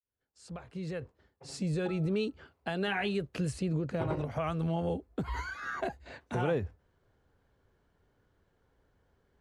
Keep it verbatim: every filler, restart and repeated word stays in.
الصباح كي جات ستة ودمي انا عيطت للسيد قلت له انا نروحوا عند مامو.